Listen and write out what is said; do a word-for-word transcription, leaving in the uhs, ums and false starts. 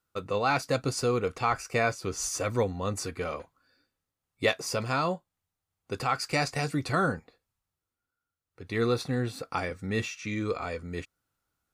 But the last episode of Toxcast was several months ago. Yet somehow, the Toxcast has returned. But dear listeners, I have missed you. I have missed